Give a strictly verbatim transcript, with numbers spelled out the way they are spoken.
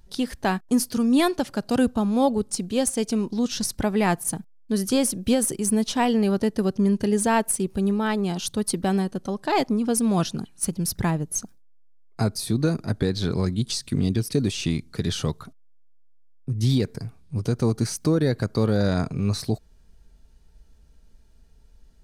каких-то инструментов, которые помогут тебе с этим лучше справляться. Но здесь без изначальной вот этой вот ментализации и понимания, что тебя на это толкает, невозможно с этим справиться. Отсюда, опять же, логически у меня идет следующий корешок. Диеты. Вот эта вот история, которая на слуху.